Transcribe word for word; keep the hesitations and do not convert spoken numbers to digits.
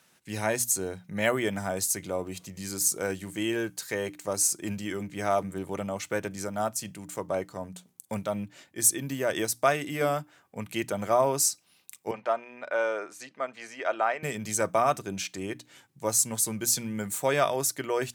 wie heißt sie? Marion heißt sie, glaube ich, die dieses äh, Juwel trägt, was Indy irgendwie haben will, wo dann auch später dieser Nazi-Dude vorbeikommt. Und dann ist Indy ja erst bei ihr und geht dann raus. Und dann äh, sieht man, wie sie alleine in dieser Bar drin steht, was noch so ein bisschen mit dem Feuer ausgeleuchtet